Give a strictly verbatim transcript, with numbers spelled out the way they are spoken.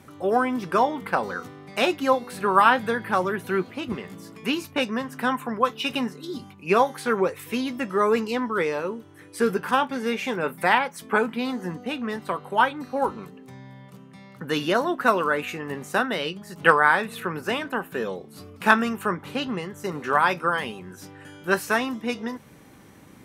orange-gold color. Egg yolks derive their color through pigments. These pigments come from what chickens eat. Yolks are what feed the growing embryo, so the composition of fats, proteins, and pigments are quite important. The yellow coloration in some eggs derives from xanthophylls, coming from pigments in dry grains. The same pigment